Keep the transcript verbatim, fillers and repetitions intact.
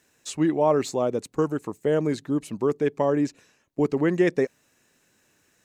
sweet water slide that's perfect for families, groups, and birthday parties. But with the Wingate, they